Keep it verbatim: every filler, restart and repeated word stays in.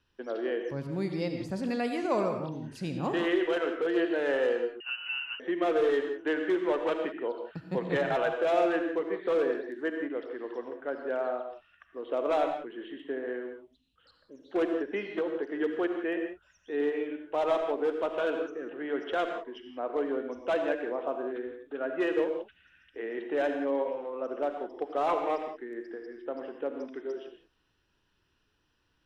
Bien. Pues muy bien. ¿Estás en el Alledo o sí, no? Sí, bueno, estoy en el, encima de, del circo acuático, porque a la entrada del pueblito de Silvetti, los que lo conozcan ya lo sabrán, pues existe un puentecillo, un pequeño puente, eh, para poder pasar el, el río Echar, que es un arroyo de montaña que baja de, del Alledo. Eh, este año, la verdad, con poca agua, porque te, estamos entrando en un periodo de